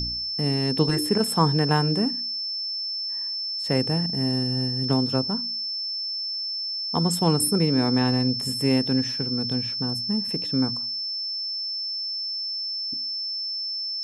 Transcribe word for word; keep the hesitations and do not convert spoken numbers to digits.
Ee, dolayısıyla sahnelendi şeyde ee, Londra'da. Ama sonrasını bilmiyorum yani hani diziye dönüşür mü dönüşmez mi fikrim yok.